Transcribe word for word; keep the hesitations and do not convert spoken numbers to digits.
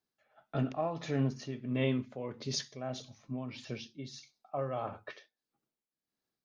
An alternative name for this class of monsters is Arachd.